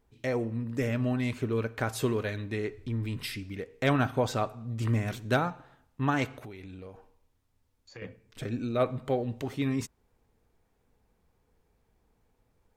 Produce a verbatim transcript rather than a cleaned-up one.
è un demone che lo cazzo lo rende invincibile. È una cosa di merda, ma è quello. Sì. Cioè la, un po' un pochino di